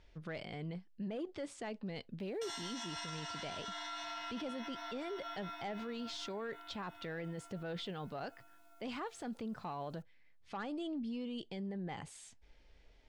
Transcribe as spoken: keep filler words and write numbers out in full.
written made this segment very easy for me today. Because at the end of every short chapter in this devotional book, they have something called Finding Beauty in the Mess.